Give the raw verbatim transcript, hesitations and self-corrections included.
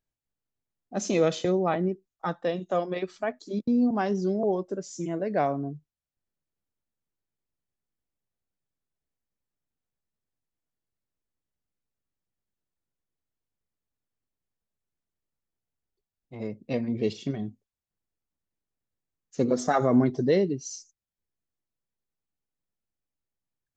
Assim, eu achei o Line até então meio fraquinho, mas um ou outro assim é legal, né? É, é um investimento. Você gostava muito deles?